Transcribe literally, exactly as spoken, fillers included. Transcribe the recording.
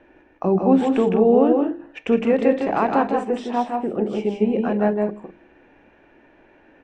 Augusto Bohl studierte Theaterwissenschaften und Chemie an der